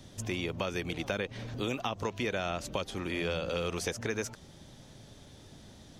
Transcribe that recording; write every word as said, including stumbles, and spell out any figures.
baze militare în apropierea spațiului rusesc. Credeți că